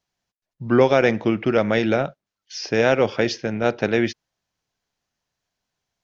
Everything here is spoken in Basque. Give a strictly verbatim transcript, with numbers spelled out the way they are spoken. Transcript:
Blogaren kultura maila zeharo jaisten da telebistan.